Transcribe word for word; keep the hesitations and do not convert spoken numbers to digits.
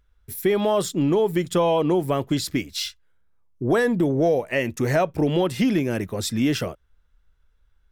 Famous No Victor, No Vanquish speech. When the war ends to help promote healing and reconciliation.